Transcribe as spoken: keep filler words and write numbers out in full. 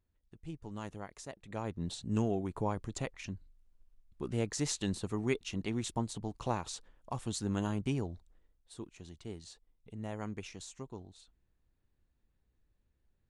The people neither accept guidance nor require protection, but the existence of a rich and irresponsible class offers them an ideal, such as it is, in their ambitious struggles.